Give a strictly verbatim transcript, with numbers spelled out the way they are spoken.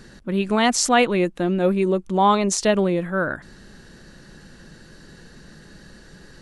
but he glanced slightly at them, though he looked long and steadily at her.